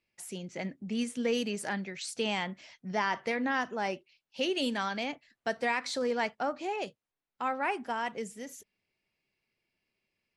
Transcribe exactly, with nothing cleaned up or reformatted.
scenes. And these ladies understand that they're not like hating on it, but they're actually like, okay, all right, God, is this